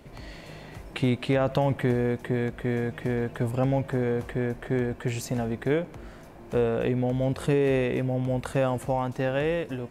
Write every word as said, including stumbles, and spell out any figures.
qui, qui attend que, que, que, que, que vraiment que, que, que, que je signe avec eux. Euh, ils m'ont montré, ils m'ont montré un fort intérêt. Le